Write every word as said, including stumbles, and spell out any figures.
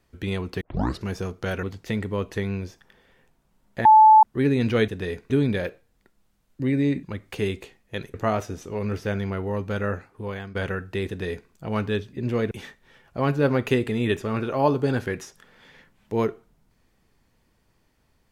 being able to express myself better, able to think about things, and really enjoyed the day. Doing that, really my cake and the process of understanding my world better, who I am better day to day. I wanted to enjoy it. I wanted to have my cake and eat it, so I wanted all the benefits. But